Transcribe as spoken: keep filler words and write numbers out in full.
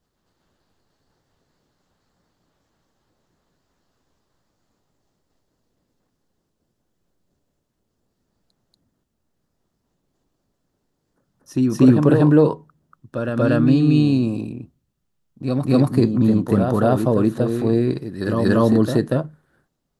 Sí, por Sí, por ejemplo, ejemplo, para mí para mí mi, mi, digamos que digamos que mi mi temporada temporada favorita favorita fue fue de, de de Dragon Ball Dragon Ball Z. Z.